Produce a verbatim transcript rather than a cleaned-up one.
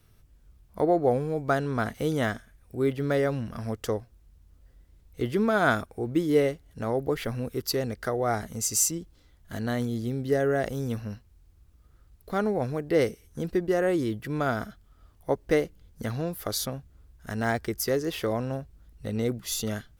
ɔbɔbɔ ho ban ma enya w'edwumayɛ mu ahotɔ. Edwuma a obi yɛ na wɔbɔhwɛ ho etua ne kaw a nsisi anaa nyiyim biara nnyi ho. Kwan wɔ ho dɛ nyimpa biara yɛ edwuma a ɔpɛ nya ho mfaso anaa akatua dze hwɛ ɔno na n'ebusua.